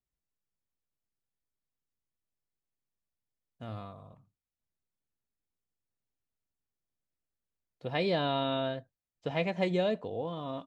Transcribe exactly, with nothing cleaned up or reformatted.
Ờ, tôi thấy ờ, tôi thấy cái thế giới của